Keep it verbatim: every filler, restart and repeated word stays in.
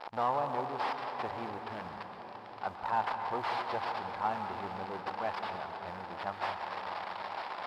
Now I noticed that he returned, and passed close just in time to hear Millard's question on Kennedy Junction.